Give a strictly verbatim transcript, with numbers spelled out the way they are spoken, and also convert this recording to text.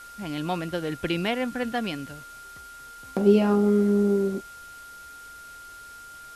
En el momento del primer enfrentamiento. Había un,